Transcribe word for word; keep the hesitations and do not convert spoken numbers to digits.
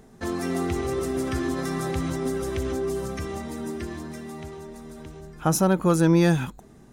حسن کاظمی